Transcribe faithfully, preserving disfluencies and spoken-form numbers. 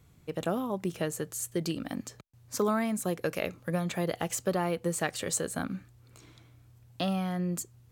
at all because it's the demon. So Lorraine's like, okay, we're going to try to expedite this exorcism. And